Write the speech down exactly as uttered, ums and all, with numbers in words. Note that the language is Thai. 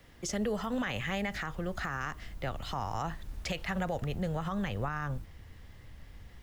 ดิฉันดูห้องใหม่ให้นะคะคุณลูกค้าเดี๋ยวขอเช็คทางระบบนิดนึงว่าห้องไหนว่าง